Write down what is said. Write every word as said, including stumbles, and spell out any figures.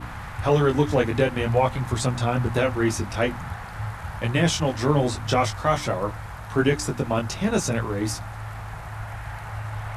Heller had looked like a dead man walking for some time, but that race had tightened. And National Journal's Josh Kraushaar predicts that the Montana Senate race